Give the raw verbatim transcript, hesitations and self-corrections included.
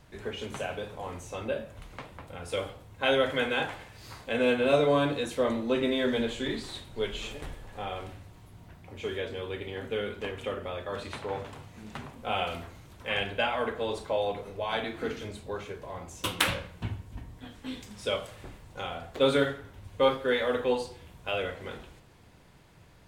the Christian Sabbath on Sunday. Uh, so highly recommend that. And then another one is from Ligonier Ministries, which um, I'm sure you guys know Ligonier. They're, they were started by like R C Sproul. Um, and that article is called Why Do Christians Worship on Sunday? So uh, those are both great articles. Highly recommend.